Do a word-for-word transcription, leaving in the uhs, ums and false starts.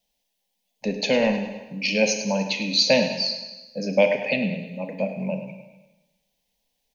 The term "just my two cents" is about opinion, not about money.